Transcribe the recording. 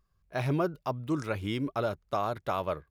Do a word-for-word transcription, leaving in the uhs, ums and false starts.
احمد عبد الرحیم Al Attar tower